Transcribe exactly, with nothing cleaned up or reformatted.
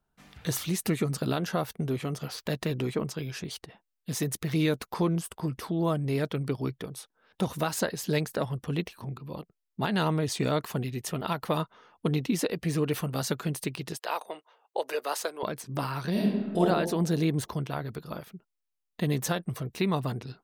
Es fließt durch unsere Landschaften, durch unsere Städte, durch unsere Geschichte. Es inspiriert Kunst, Kultur, nährt und beruhigt uns. Doch Wasser ist längst auch ein Politikum geworden. Mein Name ist Jörg von Edition Aqua und in dieser Episode von Wasserkünste geht es darum, ob wir Wasser nur als Ware oder als unsere Lebensgrundlage begreifen. Denn in Zeiten von Klimawandel,